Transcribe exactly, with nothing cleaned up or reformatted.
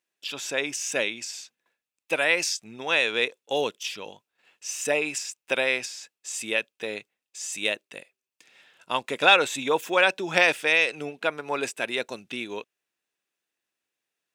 ocho seis seis, tres nueve ocho, seis tres siete siete. Aunque claro, si yo fuera tu jefe, nunca me molestaría contigo.